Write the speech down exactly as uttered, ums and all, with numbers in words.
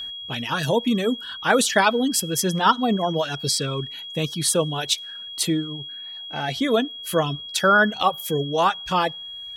By now, I hope you knew I was traveling, so this is not my normal episode. Thank you so much to uh, Hewan from Turn Up For What Pod.